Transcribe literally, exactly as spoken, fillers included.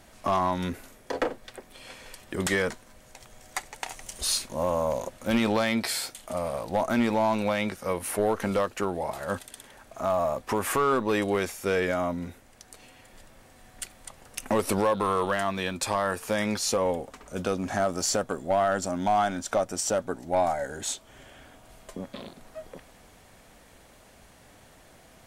um, you'll get uh, any length, uh, lo any long length of four conductor wire, uh, preferably with the um, with the rubber around the entire thing, so it doesn't have the separate wires. On mine, it's got the separate wires.